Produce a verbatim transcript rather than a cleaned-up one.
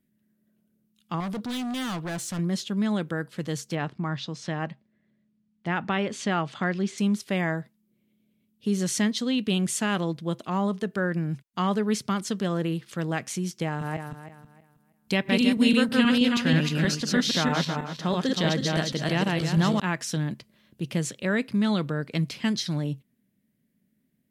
All the blame now rests on Mister Millerberg for this death, Marshall said. That by itself hardly seems fair. He's essentially being saddled with all of the burden, all the responsibility for Lexi's death. Deputy, Deputy Weaver County Attorney Christopher Shaw told the judge that the death was no accident because Eric Millerberg intentionally